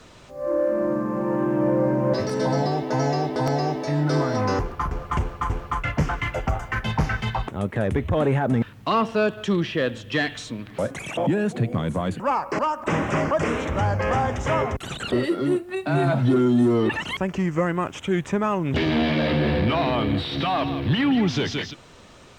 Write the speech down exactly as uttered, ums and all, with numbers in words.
It's all, all, all in the mind. Okay, big party happening. Arthur Two Sheds Jackson. What? Yes, take my advice. Rock, rock, glad right so. uh, Thank you very much to Tim Allen. Non-stop music.